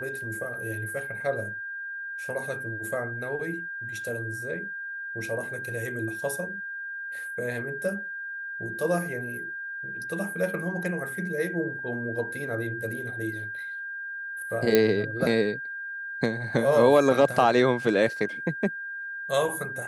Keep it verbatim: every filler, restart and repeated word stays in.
قريت المفاعل يعني في آخر حلقة، شرح لك المفاعل النووي بيشتغل ازاي، وشرح لك العيب اللي حصل، فاهم انت؟ واتضح يعني، اتضح في الاخر ان هم كانوا عارفين العيب ومغطيين عليه، مدارين عليه يعني. فلا. اه هو اللي فانت غطى عليهم في الاخر. اه فانت